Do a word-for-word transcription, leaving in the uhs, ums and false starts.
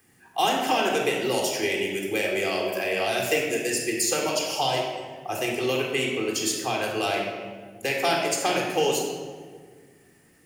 I'm kind of a bit lost really with where we are with A I. I think that there's been so much hype. I think a lot of people are just kind of like, they're kind of, it's kind of caused